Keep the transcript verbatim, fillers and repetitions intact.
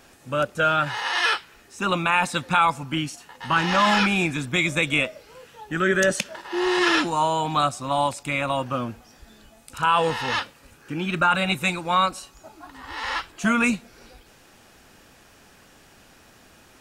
But, uh, still a massive, powerful beast. By no means as big as they get. You look at this. Ooh, all muscle, all scale, all bone. Powerful. Can eat about anything it wants. Truly,